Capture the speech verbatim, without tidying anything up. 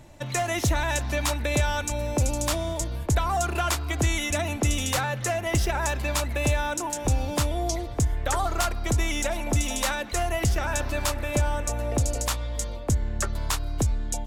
तेरे शहर दे मुंडियां नू टौर रड़कदी रहिंदी है, तेरे शहर दे मुंडियां नू टौर रड़कदी रहिंदी है, तेरे शहर दे मुंडियां नू।